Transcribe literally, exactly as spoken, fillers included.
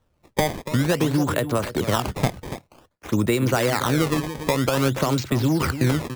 dieser Besuch etwas gebracht hätte. Zudem sei er angesichts von Donald Trumps Besuch nicht